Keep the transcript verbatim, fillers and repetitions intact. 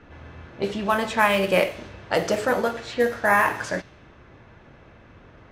If you want to try to get a different look to your cracks or